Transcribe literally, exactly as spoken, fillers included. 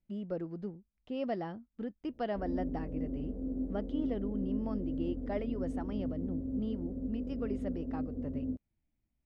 ಈ ಬರುವುದು ಕೇವಲ ವೃತ್ತಿಪರವಲ್ಲದ್ದಾಗಿರದೆ ವಕೀಲರು ನಿಮ್ಮೊಂದಿಗೆ ಕಳೆಯುವ ಸಮಯವನ್ನು ನೀವು ಮಿತಿಗೊಳಿಸಬೇಕಾಗುತ್ತದೆ.